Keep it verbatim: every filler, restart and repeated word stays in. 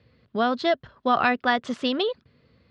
Well, Jip, well, art glad to see me?